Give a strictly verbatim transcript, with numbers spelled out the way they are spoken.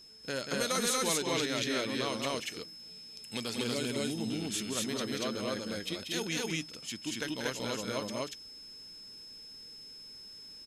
É, a melhor, a melhor escola, escola de engenharia aeronáutica, uma das melhores, melhores do mundo, seguramente a melhor da América Latina, é o I T A, Instituto Tecnológico Aeronáutico.